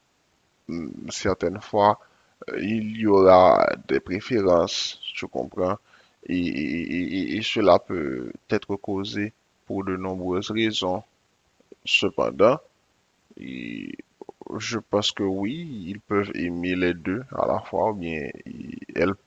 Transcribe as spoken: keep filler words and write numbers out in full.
certaines fois, euh, il y aura des préférences, tu comprends, et, et- et- et cela peut être causé pour de nombreuses raisons. Cependant, et je pense que oui, ils peuvent aimer les deux à la fois, ou bien ils- elles